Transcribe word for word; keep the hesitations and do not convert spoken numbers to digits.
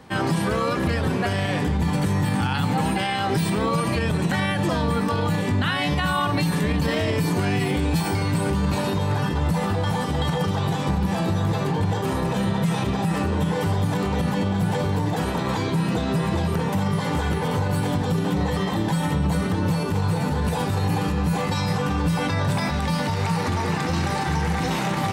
Down this road feeling bad. I'm going down this road feeling bad, Lord, Lord. I ain't gonna be treated this way.